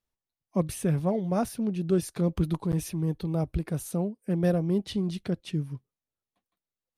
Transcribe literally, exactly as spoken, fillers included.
Observar um máximo de dois campos do conhecimento na aplicação é meramente indicativo.